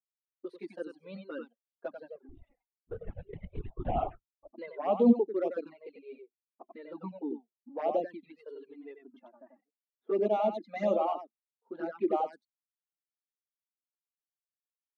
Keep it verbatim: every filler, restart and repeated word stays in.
اس کی سرزمین پر قبضہ کرنا ہے۔ اپنے وعدوں کو پورا کرنے کے لیے اپنے لوگوں کو وعدہ کی ہوئی سرزمین میں پہنچاتا ہے۔ تو اگر آج میں اور آپ خدا کی بات